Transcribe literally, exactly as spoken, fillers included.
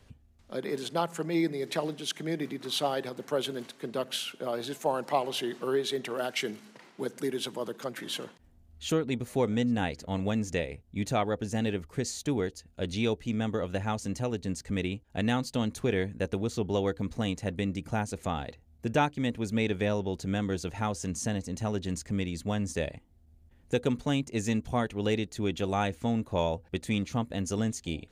It is not for me and the intelligence community to decide how the President conducts uh, his foreign policy or his interaction with leaders of other countries, sir. Shortly before midnight on Wednesday, Utah Representative Chris Stewart, a G O P member of the House Intelligence Committee, announced on Twitter that the whistleblower complaint had been declassified. The document was made available to members of House and Senate Intelligence Committees Wednesday. The complaint is in part related to a July phone call between Trump and Zelensky,